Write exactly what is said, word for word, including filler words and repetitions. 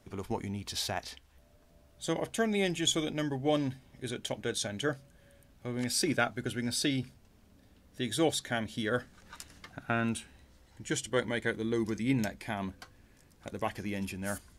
of what you need to set. So I've turned the engine so that number one is at top dead center. Well, we can see that because we can see the exhaust cam here, and you can just about make out the lobe of the inlet cam at the back of the engine there.